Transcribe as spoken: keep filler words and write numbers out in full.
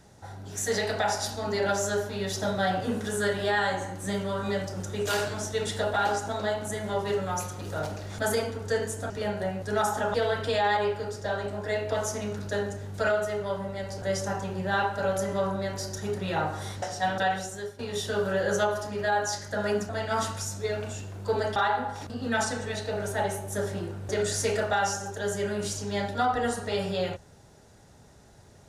e que seja capaz de responder aos desafios também empresariais e de desenvolvimento do território, não seremos capazes também de desenvolver o nosso território. Mas é importante também do nosso trabalho, aquela que é a área que eu tutelo em concreto pode ser importante para o desenvolvimento desta atividade, para o desenvolvimento territorial. Já há vários desafios sobre as oportunidades que também, também nós percebemos como trabalho e nós temos mesmo que abraçar esse desafio. Temos que ser capazes de trazer um investimento não apenas do P R R,